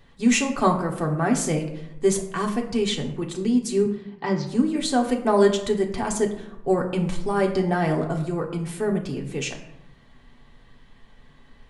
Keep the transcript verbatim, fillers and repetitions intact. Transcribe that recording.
You shall conquer for my sake this affectation which leads you, as you yourself acknowledge, to the tacit or implied denial of your infirmity of vision.